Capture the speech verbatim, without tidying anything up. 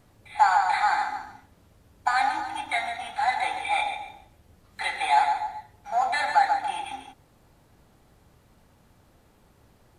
सावधान, पानी की टंकी भर गई है, कृपया मोटर बंद कीजिए।